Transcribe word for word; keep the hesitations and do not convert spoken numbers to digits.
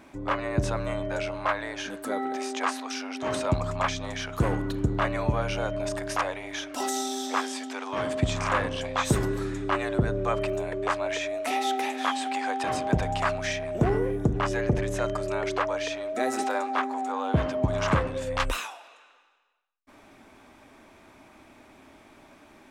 Во мне нет сомнений, даже малейших. Ты сейчас слушаешь двух самых мощнейших. Они уважают нас как старейших. Этот свитер Луи впечатляет женщин. Меня любят бабки, но я без морщин. Суки хотят себе таких мужчин. Взяли тридцатку, знаю, что борщи. Заставим дырку в голове, ты будешь как дельфин.